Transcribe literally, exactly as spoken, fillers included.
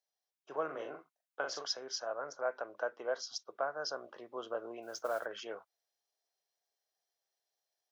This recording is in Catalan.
Igualment, van succeir-se abans de l'atemptat diverses topades amb tribus beduïnes de la regió.